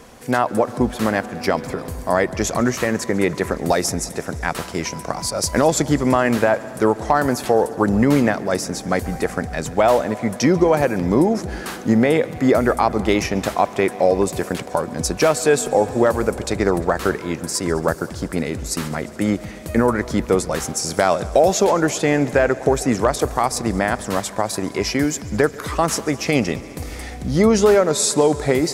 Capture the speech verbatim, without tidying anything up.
If not, what hoops I'm gonna have to jump through, all right? Just understand it's gonna be a different license, a different application process. And also keep in mind that the requirements for renewing that license might be different as well. And if you do go ahead and move, you may be under obligation to update all those different departments of justice or whoever the particular record agency or record keeping agency might be in order to keep those licenses valid. Also understand that, of course, these reciprocity maps and reciprocity issues, they're constantly changing. Usually on a slow pace,